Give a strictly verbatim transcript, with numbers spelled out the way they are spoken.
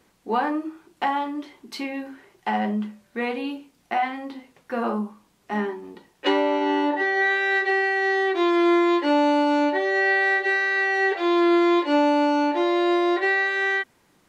One and two and ready and go and